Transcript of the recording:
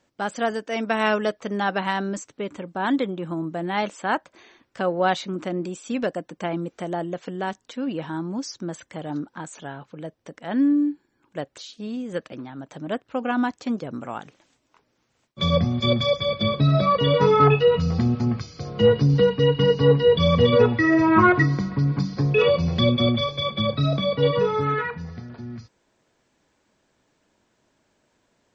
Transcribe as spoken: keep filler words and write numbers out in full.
በአስራ ዘጠኝ በሀያ ሁለት እና በሀያ አምስት ሜትር ባንድ እንዲሁም በናይል ሳት ከዋሽንግተን ዲሲ በቀጥታ የሚተላለፍላችሁ የሐሙስ መስከረም አስራ ሁለት ቀን ሁለት ሺ ዘጠኝ ዓመተ ምህረት ፕሮግራማችን ጀምሯል።